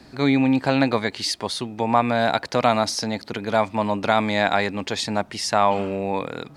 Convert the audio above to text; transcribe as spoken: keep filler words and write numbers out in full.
unikalnego w jakiś sposób, bo mamy aktora na scenie, który gra w monodramie, a jednocześnie napisał